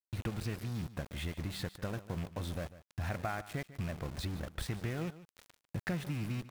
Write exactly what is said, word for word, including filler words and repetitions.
dobře ví, takže když se v telefonu ozve Hrbáček nebo dříve Přibyl, každý ví,